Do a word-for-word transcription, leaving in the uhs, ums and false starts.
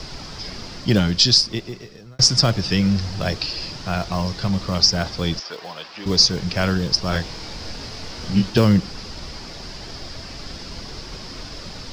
you know, just it, it, that's the type of thing. Like uh, I'll come across athletes that want to do a certain category. It's like you don't